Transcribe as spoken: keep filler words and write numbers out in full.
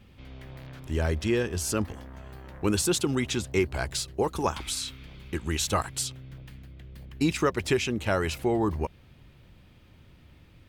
The idea is simple. When the system reaches apex or collapse, it restarts. Each repetition carries forward what